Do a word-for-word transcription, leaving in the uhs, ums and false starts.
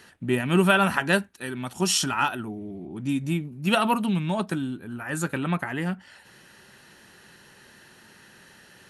بيعملوا فعلا حاجات ما تخش العقل، ودي دي دي بقى برضو من النقط اللي عايز اكلمك عليها.